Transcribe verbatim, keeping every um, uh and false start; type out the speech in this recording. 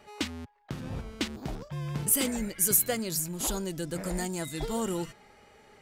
Zanim zostaniesz zmuszony do dokonania wyboru,